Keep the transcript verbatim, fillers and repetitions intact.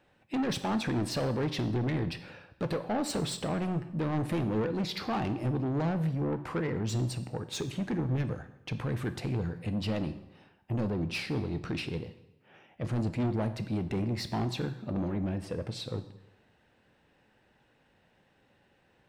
And they're sponsoring and celebration of their marriage, but they're also starting their own family, or at least trying, and would love your prayers and support. So if you could remember to pray for Taylor and Jenny, I know they would surely appreciate it. And friends, if you would like to be a daily sponsor of the Morning Mindset episode,